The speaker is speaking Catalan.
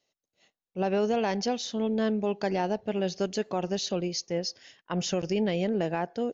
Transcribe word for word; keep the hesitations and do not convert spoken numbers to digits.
La veu de l'àngel sona embolcallada per les dotze cordes solistes, amb sordina i en legato,